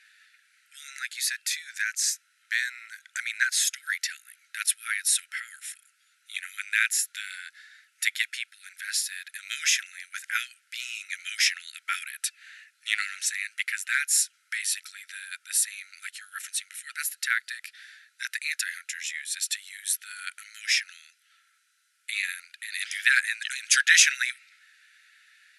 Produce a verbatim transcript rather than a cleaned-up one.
Well, and like you said too, that's been, I mean, that's storytelling. That's why it's so powerful. You know, and that's the, to get people invested emotionally without being emotional about it. You know what I'm saying? Because that's basically the, the same, like you were referencing before, that's the tactic that the anti-hunters use, is to use the emotional and, and, and do that. And, and traditionally,